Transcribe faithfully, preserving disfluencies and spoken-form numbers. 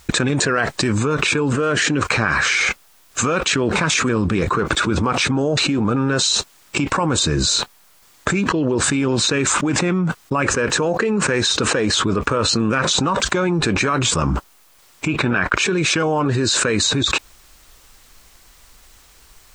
an interactive virtual version of Cash. Virtual Cash will be equipped with much more humanness, he promises. People will feel safe with him, like they're talking face to face with a person that's not going to judge them. He can actually show on his face who's